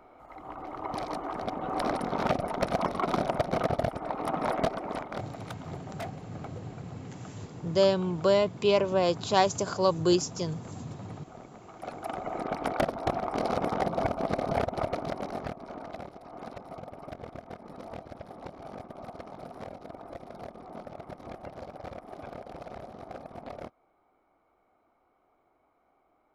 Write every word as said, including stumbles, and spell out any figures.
дмб первая часть охлобыстин.